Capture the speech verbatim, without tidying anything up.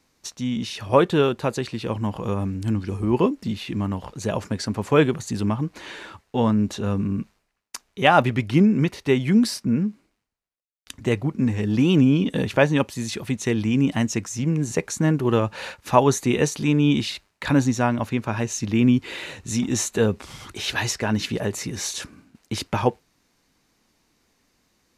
die ich heute tatsächlich auch noch ähm, hin und wieder höre, die ich immer noch sehr aufmerksam verfolge, was die so machen. Und ähm, ja, wir beginnen mit der jüngsten, der guten Leni. Ich weiß nicht, ob sie sich offiziell Leni eins sechs sieben sechs nennt oder V S D S Leni. Ich kann es nicht sagen, auf jeden Fall heißt sie Leni. Sie ist, äh, ich weiß gar nicht, wie alt sie ist. Ich behaupte